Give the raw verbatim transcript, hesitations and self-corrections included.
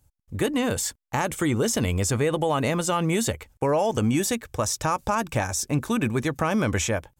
Good news. Ad-free listening is available on Amazon Music for all the music plus top podcasts included with your Prime membership.